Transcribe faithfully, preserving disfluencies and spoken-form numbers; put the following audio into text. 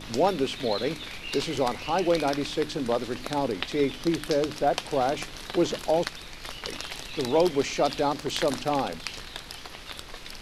one this morning. This is on Highway ninety-six in Rutherford County. T H P says that crash was also. The road was shut down for some time.